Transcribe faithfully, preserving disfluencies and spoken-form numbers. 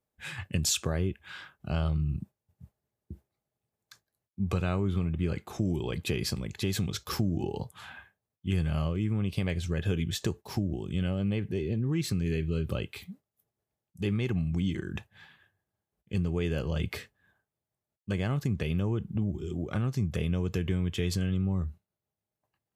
and Sprite. Um, but I always wanted to be like cool, like Jason. Like Jason was cool, you know. Even when he came back as Red Hood, he was still cool, you know. And they've they, and recently they've like they made him weird in the way that like like I don't think they know what I don't think they know what they're doing with Jason anymore.